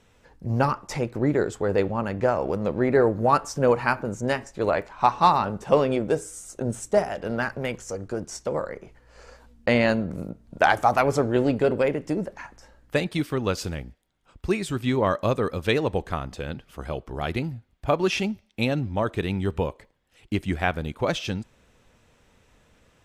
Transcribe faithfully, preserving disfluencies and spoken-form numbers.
not take readers where they want to go. When the reader wants to know what happens next, you're like, haha, I'm telling you this instead, and that makes a good story. And I thought that was a really good way to do that. Thank you for listening. Please review our other available content for help writing, publishing, and marketing your book. If you have any questions,